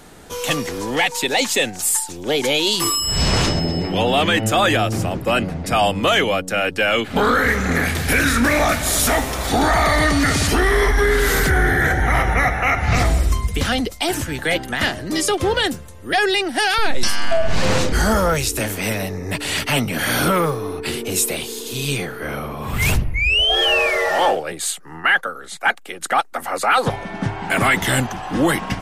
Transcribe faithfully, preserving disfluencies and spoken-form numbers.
Congratulations, sweetie. Well, let me tell you something. Tell me what to do. Bring his blood-soaked crown to me! Behind every great man is a woman, rolling her eyes. Who is the villain, and who is the hero? Holy smackers, that kid's got the fazzazzle. And I can't wait